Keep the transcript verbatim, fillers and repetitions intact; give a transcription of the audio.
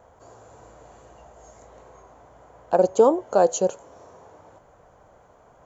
артем качер